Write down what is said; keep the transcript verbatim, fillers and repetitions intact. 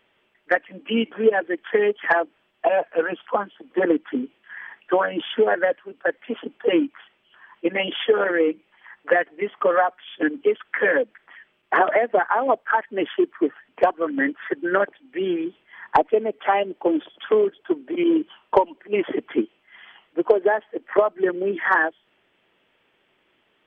that indeed we as a church have a responsibility to ensure that we participate in ensuring that this corruption is curbed. However, our partnership with government should not be at any time construed to be complicity, because that's the problem we have